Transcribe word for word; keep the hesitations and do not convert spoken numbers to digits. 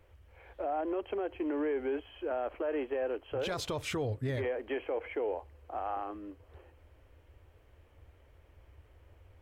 Uh, not so much in the rivers. Uh, Flatty's out at sea. Just offshore, yeah. Yeah, just offshore. Um,